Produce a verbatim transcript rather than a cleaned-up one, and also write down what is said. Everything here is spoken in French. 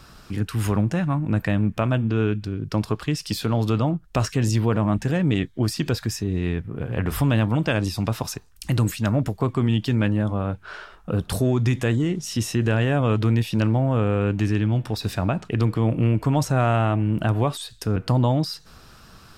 malgré tout volontaire. Hein. On a quand même pas mal de, de, d'entreprises qui se lancent dedans parce qu'elles y voient leur intérêt, mais aussi parce que c'est, elles le font de manière volontaire, elles y sont pas forcées. Et donc finalement, pourquoi communiquer de manière euh, euh, trop détaillée si c'est derrière euh, donner finalement euh, des éléments pour se faire battre? Et donc on, on commence à, à voir cette tendance